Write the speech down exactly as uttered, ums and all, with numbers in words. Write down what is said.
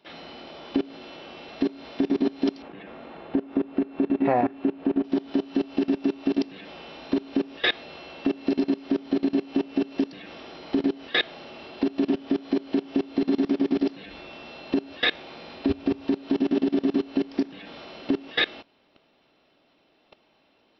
হ্যাঁ